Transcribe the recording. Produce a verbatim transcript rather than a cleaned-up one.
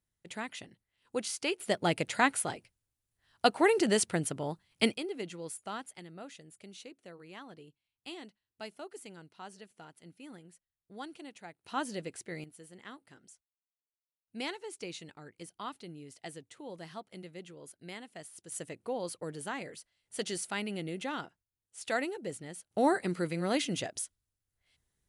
attraction, which states that like attracts like. According to this principle, an individual's thoughts and emotions can shape their reality, and by focusing on positive thoughts and feelings, one can attract positive experiences and outcomes. Manifestation art is often used as a tool to help individuals manifest specific goals or desires, such as finding a new job, starting a business, or improving relationships.